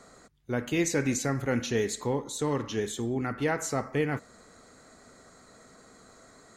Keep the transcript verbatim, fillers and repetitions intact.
La chiesa di San Francesco sorge su una piazza appena